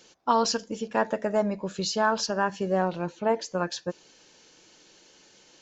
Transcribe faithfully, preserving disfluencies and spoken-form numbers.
El certificat acadèmic oficial serà fidel reflex de l'experiència.